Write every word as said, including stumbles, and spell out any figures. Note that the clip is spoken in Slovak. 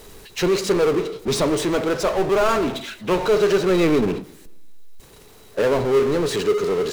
Čo my chceme robiť? My sa musíme predsa obrániť, dokázať, že sme nevinní. A ja vám hovorím, nemusíš dokazovať, že